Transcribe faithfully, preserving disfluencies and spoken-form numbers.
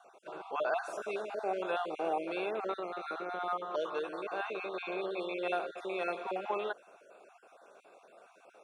وأسلموا له من قبل أن يأتيكم